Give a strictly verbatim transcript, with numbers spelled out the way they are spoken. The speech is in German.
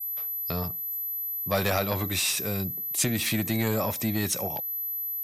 Ja, weil der halt auch wirklich, äh, ziemlich viele Dinge, auf die wir jetzt auch